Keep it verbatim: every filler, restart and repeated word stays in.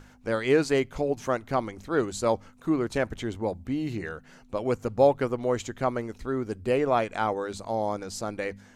There is a cold front coming through, so cooler temperatures will be here. But with the bulk of the moisture coming through the daylight hours on a Sunday,